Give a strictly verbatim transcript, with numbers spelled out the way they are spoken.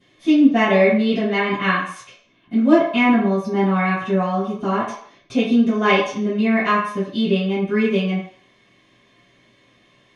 Think better, need a man ask. And what animals men are after all, he thought, taking delight in the mere acts of eating and breathing and